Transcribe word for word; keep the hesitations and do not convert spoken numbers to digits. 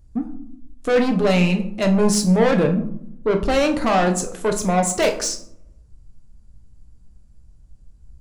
Ferdy Blaine and Moose Morden were playing cards for small stakes.